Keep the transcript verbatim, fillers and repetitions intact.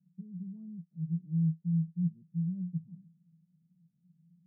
There was one, as it were, some pleasure to ride behind.